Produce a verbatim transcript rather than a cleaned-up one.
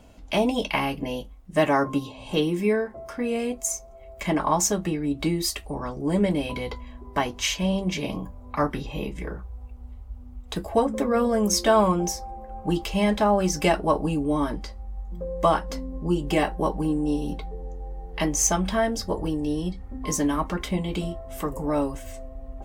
Any agony that our behavior creates can also be reduced or eliminated by changing our behavior. To quote the Rolling Stones, we can't always get what we want, but we get what we need. And sometimes what we need is an opportunity for growth.